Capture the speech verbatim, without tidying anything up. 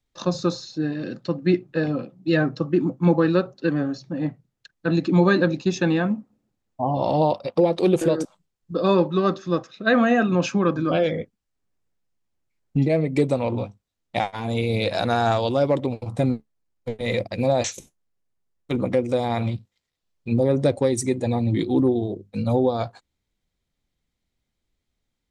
تخصص آه، تطبيق آه، يعني تطبيق موبايلات آه، اسمها ايه أبليك... موبايل ابلكيشن يعني. اه اه اوعى تقول لي اه فلاتر. ب- آه، بلغة فلاتر، ايوه هي المشهورة دلوقتي. اي، جامد جدا والله. يعني انا والله برضو مهتم ان انا اشوف المجال ده يعني. المجال ده كويس جدا، يعني بيقولوا ان هو